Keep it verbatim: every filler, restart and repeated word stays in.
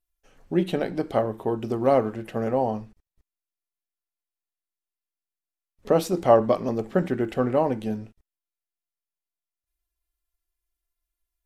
Reconnect the power cord to the router to turn it on. Press the power button on the printer to turn it on again.